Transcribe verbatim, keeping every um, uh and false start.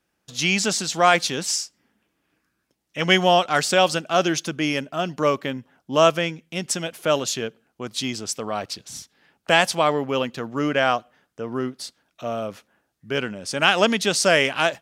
Jesus is righteous, and we want ourselves and others to be in unbroken, loving, intimate fellowship with Jesus the righteous. That's why we're willing to root out the roots of bitterness. And I, let me just say, I,